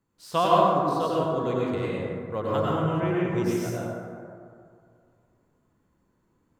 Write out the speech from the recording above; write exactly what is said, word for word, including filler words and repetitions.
ছট উৎসৱ উপলক্ষে প্ৰধানমন্ত্ৰীৰ শুভেচ্ছা।